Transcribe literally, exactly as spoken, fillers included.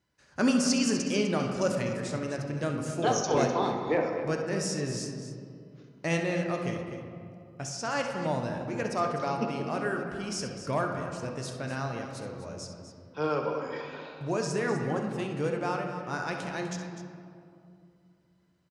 I mean, seasons end on cliffhangers. I mean, that's been done before. That's totally but, fine, yeah. But this is... And then, okay, okay. Aside from all that, we got to talk about the utter piece of garbage that this finale episode was. Oh, boy. Was there one thing good about it? I, I can't... I'm,